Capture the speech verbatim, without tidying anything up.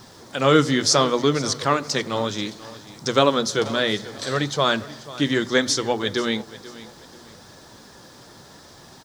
an overview of some of Illumina's current technology developments we've made and really try and give you a glimpse of what we're doing